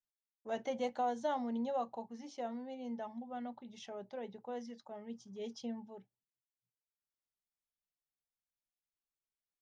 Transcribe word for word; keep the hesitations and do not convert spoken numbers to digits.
bategeka abazamura inyubako kuzishyiramo imirindankuba no kwigisha abaturage uko bazitwara muri iki gihe cy'imvura.